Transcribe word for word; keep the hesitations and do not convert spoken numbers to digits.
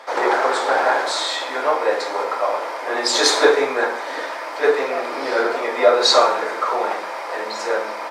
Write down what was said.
because perhaps you're not there to work hard, and it's just flipping the, flipping, you know, looking at the other side of the coin, and um,